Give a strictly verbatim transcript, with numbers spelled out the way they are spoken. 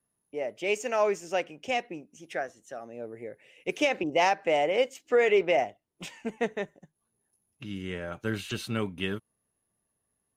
Yeah, Jason always is like, it can't be. He tries to tell me over here, it can't be that bad. It's pretty bad. Yeah, there's just no give.